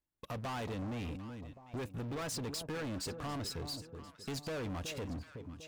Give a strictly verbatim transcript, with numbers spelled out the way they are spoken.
abide in me, with the blessed experience it promises, is very much hidden.